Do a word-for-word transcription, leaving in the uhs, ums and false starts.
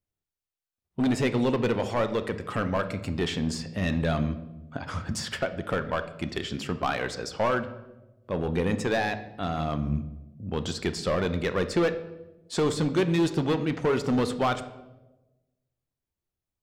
We're going to take a little bit of a hard look at the current market conditions, and um, I would describe the current market conditions for buyers as hard, but we'll get into that. Um, we'll just get started and get right to it. So some good news, the Wilton Report is the most watched